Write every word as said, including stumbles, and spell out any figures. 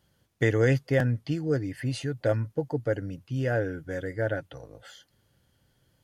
Pero este antiguo edificio tampoco permitía albergar a todos.